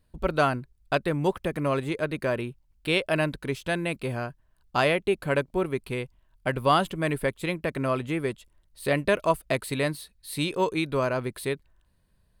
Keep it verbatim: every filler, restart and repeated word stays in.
ਉਪ ਪ੍ਰਧਾਨ ਅਤੇ ਮੁੱਖ ਟੈਕਨੋਲੋਜੀ ਅਧਿਕਾਰੀ ਕੇ ਅਨੰਤ ਕ੍ਰਿਸ਼ਨਨ ਨੇ ਕਿਹਾ, ਆਈ ਆਈ ਟੀ ਖੜਗਪੁਰ ਵਿਖੇ ਅਡਵਾਂਸਡ ਮੈਨੂਫੈਕਚਰਿੰਗ ਟੈਕਨੋਲੋਜੀ ਵਿੱਚ ਸੈਂਟਰ ਆੱਫ ਐਕਸੀਲੈਂਸ ਸੀ ਓ ਈ ਦੁਆਰਾ ਵਿਕਸਿਤ